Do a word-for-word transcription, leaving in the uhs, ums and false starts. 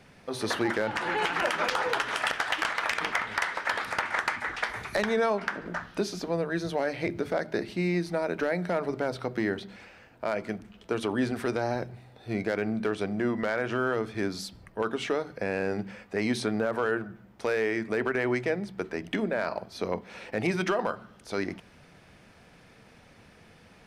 This weekend. And you know, this is one of the reasons why I hate the fact that he's not at Dragon Con for the past couple of years. I can, there's a reason for that. He got a, there's a new manager of his orchestra, and they used to never play Labor Day weekends, but they do now. So, and he's the drummer. So you